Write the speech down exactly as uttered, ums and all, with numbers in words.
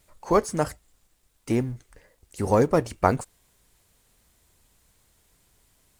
Kurz nachdem die Räuber die Bank